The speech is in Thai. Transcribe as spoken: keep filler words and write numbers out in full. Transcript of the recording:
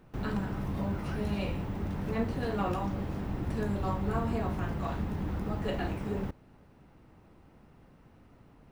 อ่าโอเคงั้นเธอเราลองเธอลองเล่าให้เราฟังก่อนว่าเกิดอะไรขึ้น